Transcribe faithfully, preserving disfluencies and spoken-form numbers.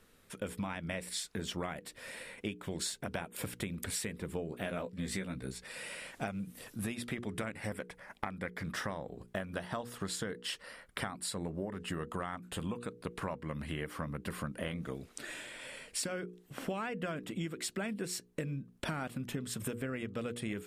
if my maths is right, equals about fifteen percent of all adult New Zealanders. Um, these people don't have it under control, and the Health Research Council awarded you a grant to look at the problem here from a different angle. So why don't, you've explained this in part in terms of the variability of